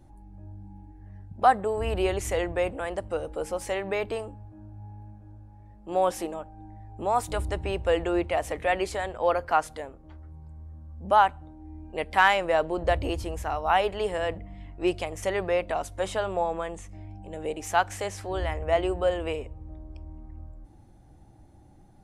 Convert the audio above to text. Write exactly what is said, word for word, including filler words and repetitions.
But do we really celebrate knowing the purpose of celebrating? Mostly not. Most of the people do it as a tradition or a custom. But in a time where Buddha teachings are widely heard, we can celebrate our special moments in a very successful and valuable way.